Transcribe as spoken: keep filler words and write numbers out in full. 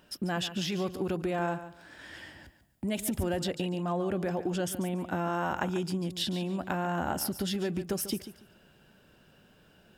náš život urobia, nechcem povedať, že iným, ale urobia ho úžasným a, a jedinečným a sú to živé bytosti,